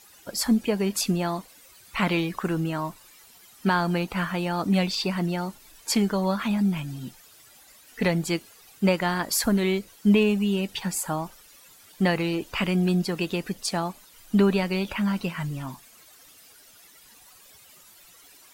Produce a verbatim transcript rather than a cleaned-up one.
손뼉을 치며 발을 구르며 마음을 다하여 멸시하며 즐거워하였나니 그런즉 내가 손을 내 위에 펴서 너를 다른 민족에게 붙여 노략을 당하게 하며